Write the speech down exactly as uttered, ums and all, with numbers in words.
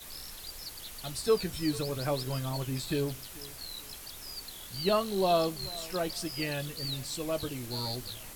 I'm still confused on what the hell's going on with these two. Young love strikes again in the celebrity world.